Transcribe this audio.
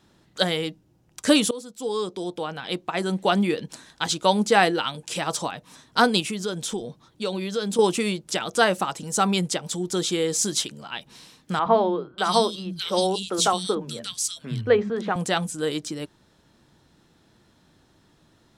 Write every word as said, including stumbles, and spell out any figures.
诶。可以说是作恶多端啊！诶，白人官员还是讲这些人站出来啊，你去认错，勇于认错，去讲在法庭上面讲出这些事情来，然后然后以求得到赦免，嗯、类似像这样子的一个。